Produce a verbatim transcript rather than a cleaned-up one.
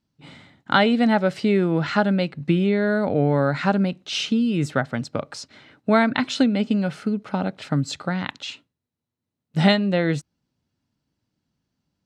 I even have a few how to make beer or how to make cheese reference books, where I'm actually making a food product from scratch. Then there's